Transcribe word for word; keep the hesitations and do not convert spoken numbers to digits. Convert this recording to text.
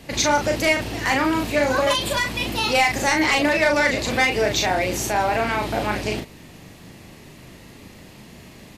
A chocolate dip? I don't know if you're allergic. Okay, chocolate dip. Yeah, because I, I know you're allergic to regular cherries, so I don't know if I want to take...